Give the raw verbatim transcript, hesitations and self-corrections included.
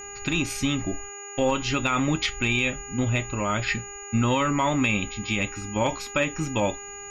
três cinco pode jogar multiplayer no RetroArch normalmente, de Xbox para Xbox.